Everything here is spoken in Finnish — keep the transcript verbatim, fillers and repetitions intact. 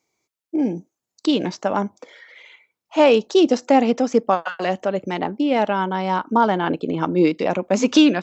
Mm, kiinnostavaa. Hei, kiitos Terhi tosi paljon, että olit meidän vieraana ja mä olen ainakin ihan myyty ja rupesi kiinnostamaan